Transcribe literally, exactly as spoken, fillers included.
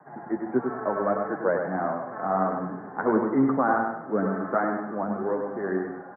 It's just electric right now. Um, I was in class when the Giants won the World Series.